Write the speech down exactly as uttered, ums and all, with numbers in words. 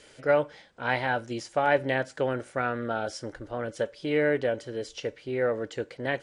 grow. I have these five nets going from uh, some components up here down to this chip here over to a connect